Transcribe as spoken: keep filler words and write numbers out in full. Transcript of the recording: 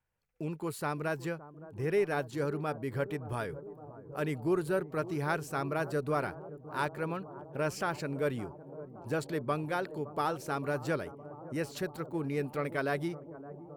उनको साम्राज्य धेरै राज्यहरूमा विघटित भयो अनि गुर्जर प्रतिहार साम्राज्यद्वारा आक्रमण र शासन गरियो, जसले बङ्गालको पाल साम्राज्यलाई यस क्षेत्रको नियन्त्रणका लागि